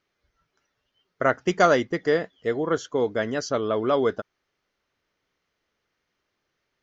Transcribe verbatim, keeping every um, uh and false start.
Praktika daiteke egurrezko gainazal lau-lauetan.